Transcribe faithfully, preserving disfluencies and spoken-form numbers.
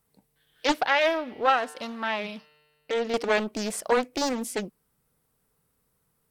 If I was in my early twenties or teens,